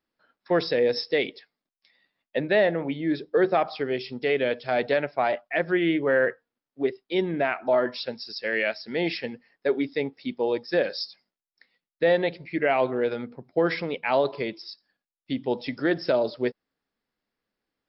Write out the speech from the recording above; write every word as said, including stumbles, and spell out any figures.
for, say, a state. And then we use Earth observation data to identify everywhere within that large census area estimation that we think people exist. Then a computer algorithm proportionally allocates people to grid cells with